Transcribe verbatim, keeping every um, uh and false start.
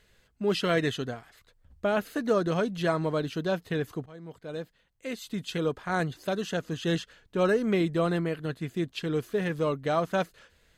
مشاهده شده است. بر اساس داده‌های جمع‌آوری شده از تلسکوپ‌های مختلف، اچ تی چهل و پنج صد و شصت و شش دارای میدان مغناطیسی چهل و سه هزار گاوس است